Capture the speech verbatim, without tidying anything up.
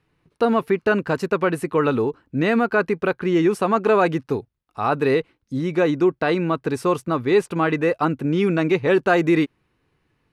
ಉತ್ತಮ ಫಿಟ್ ಅನ್ ಖಚಿತಪಡಿಸಿಕೊಳ್ಳಲು ನೇಮಕಾತಿ ಪ್ರಕ್ರಿಯೆಯು ಸಮಗ್ರವಾಗಿತ್ತು, ಆದ್ರೆ ಈಗ ಇದು ಟೈಮ್ ಮತ್ ರಿಸೋರ್ಸ್ನ ವೇಸ್ಟ್ ಮಾಡಿದೆ ಅಂತ್ ನೀವ್ ನಂಗೆ ಹೇಳ್ತಾ ಇದೀರಿ.